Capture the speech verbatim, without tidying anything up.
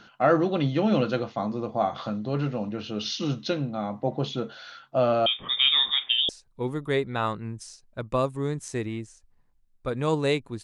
而如果你拥有了这个房子的话，很多这种就是市政啊，包括是呃 over great mountains, above ruined cities, but no lake was